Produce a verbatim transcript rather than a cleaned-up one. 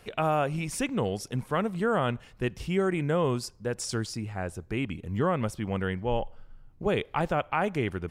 Uh, he signals in front of Euron that he already knows that Cersei has a baby. And Euron must be wondering, well, wait, I thought I gave her the